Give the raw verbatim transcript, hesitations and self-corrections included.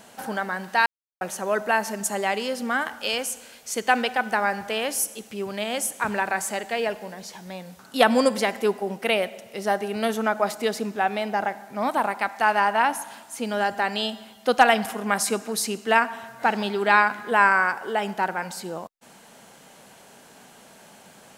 fonamental de qualsevol pla de sensellarisme és ser també capdavanters i pioners amb la recerca i el coneixement. I amb un objectiu concret, és a dir, no és una qüestió simplement de recaptar dades, sinó de tenir tota la informació possible per millorar la intervenció.